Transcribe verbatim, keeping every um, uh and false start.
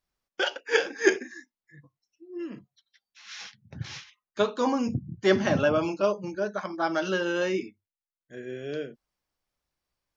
ก็ก็มึงเตรียมแผนอะไรไว้มึงก็มึงก็ทำตามนั้นเลยเออ